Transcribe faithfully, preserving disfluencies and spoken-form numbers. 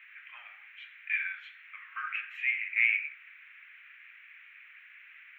Holmes is emergency aid.